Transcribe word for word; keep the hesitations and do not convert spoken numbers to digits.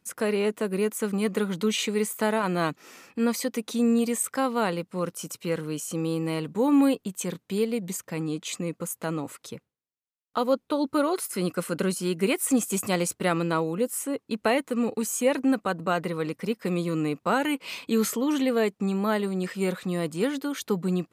скорее отогреться в недрах ждущего ресторана, но все-таки не рисковали портить первые семейные альбомы и терпели бесконечные постановки. А вот толпы родственников и друзей греться не стеснялись прямо на улице, и поэтому усердно подбадривали криками юные пары и услужливо отнимали у них верхнюю одежду, чтобы не